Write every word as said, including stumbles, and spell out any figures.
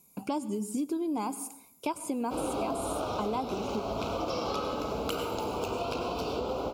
à la place de Zydrunas, car c'est Marsyas à la de